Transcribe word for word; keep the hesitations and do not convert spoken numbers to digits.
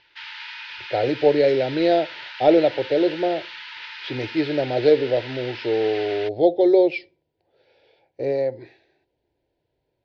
Καλή πορεία η Λαμία, άλλο ένα αποτέλεσμα. Συνεχίζει να μαζεύει βαθμούς ο Βόκολος. Ε,